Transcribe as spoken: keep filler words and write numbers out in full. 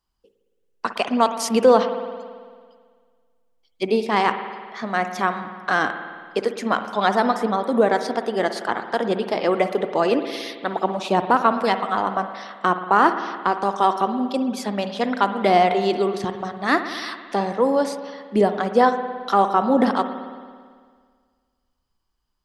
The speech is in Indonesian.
pakai notes gitu lah. Jadi kayak semacam uh, itu cuma kalau nggak salah maksimal tuh dua ratus atau tiga ratus karakter. Jadi kayak udah to the point, nama kamu siapa, kamu punya pengalaman apa, atau kalau kamu mungkin bisa mention kamu dari lulusan mana, terus bilang aja kalau kamu udah